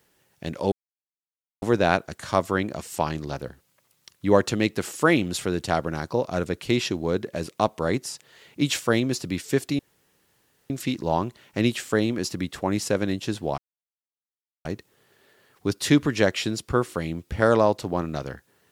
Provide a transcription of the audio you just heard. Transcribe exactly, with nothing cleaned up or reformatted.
and over that a covering of fine leather. You are to make the frames for the tabernacle out of acacia wood as uprights. Each frame is to be fifteen feet long, and each frame is to be twenty-seven inches wide, with two projections per frame parallel to one another.